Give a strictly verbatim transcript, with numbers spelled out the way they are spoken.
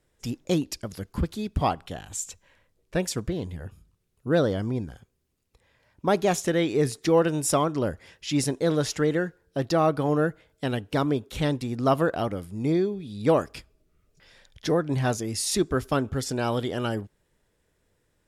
eight of the Quickie Podcast. Thanks for being here. Really, I mean that. My guest today is Jordan Sondler. She's an illustrator, a dog owner, and a gummy candy lover out of New York. Jordan has a super fun personality, and I